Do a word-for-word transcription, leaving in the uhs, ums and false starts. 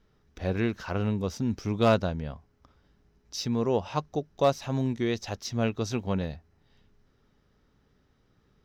배를 가르는 것은 불가하다며 침으로 학곡과 사문교에 자침할 것을 권해